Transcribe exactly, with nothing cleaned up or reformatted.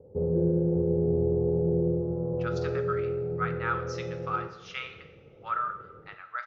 Just a memory. Right now it signifies shade, water, and a